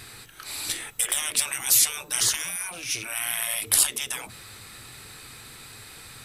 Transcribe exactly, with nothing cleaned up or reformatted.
Et l'exonération de charges, euh, qui a été dans